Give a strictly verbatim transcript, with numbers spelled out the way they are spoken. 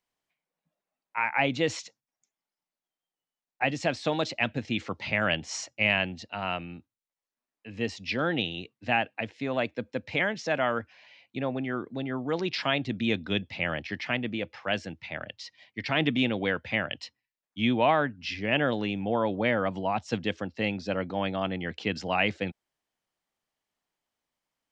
I, I just, I just have so much empathy for parents and um, this journey that I feel like the the parents that are, you know, when you're when you're really trying to be a good parent, you're trying to be a present parent, you're trying to be an aware parent. You are generally more aware of lots of different things that are going on in your kid's life and